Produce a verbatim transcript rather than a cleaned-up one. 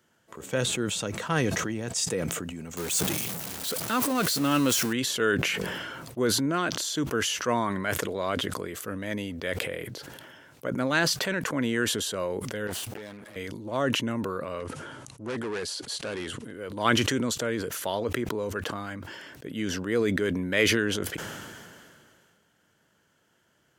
professor of psychiatry at Stanford University. So Alcoholics Anonymous research was not super strong methodologically for many decades. But in the last ten or twenty years or so, there's been a large number of rigorous studies, longitudinal studies that follow people over time, that use really good measures of people.